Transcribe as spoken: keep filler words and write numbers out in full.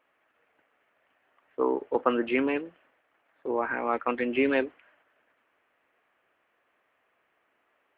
So open the Gmail. So I have an account in Gmail.